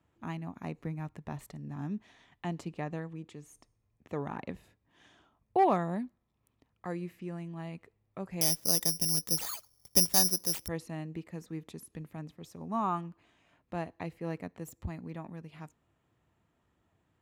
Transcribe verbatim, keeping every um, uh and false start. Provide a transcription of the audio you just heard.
I know I bring out the best in them, and together we just thrive. Or are you feeling like, okay, I feel like I've been with this, been friends with this person because we've just been friends for so long, but I feel like at this point we don't really have